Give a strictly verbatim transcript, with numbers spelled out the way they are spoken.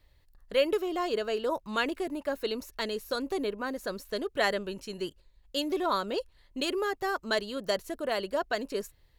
రెండువేల ఇరవైలో మణికర్ణిక ఫిల్మ్స్ అనే సొంత నిర్మాణ సంస్థను ప్రారంభించింది, ఇందులో ఆమె నిర్మాత మరియు దర్శకురాలిగా పని చేస్తోంది.